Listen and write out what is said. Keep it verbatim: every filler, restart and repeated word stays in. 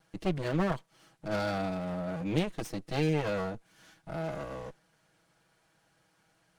était bien mort, euh, mais que c'était... Euh, euh,